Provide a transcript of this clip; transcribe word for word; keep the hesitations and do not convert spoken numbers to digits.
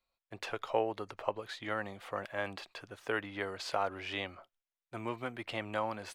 and took hold of the public's yearning for an end to the thirty-year Assad regime. The movement became known as